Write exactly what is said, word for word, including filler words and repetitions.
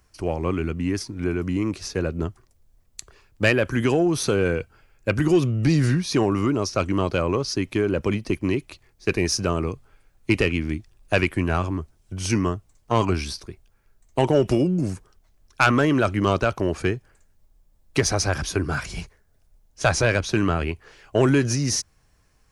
histoire-là, le lobbyisme, le lobbying qui se fait là-dedans. Ben, la plus grosse, euh, la plus grosse bévue, si on le veut, dans cet argumentaire-là, c'est que la Polytechnique, cet incident-là, est arrivé avec une arme dûment enregistrée. Donc, on prouve, à même l'argumentaire qu'on fait, que ça sert absolument à rien. Ça sert absolument à rien. On le dit ici.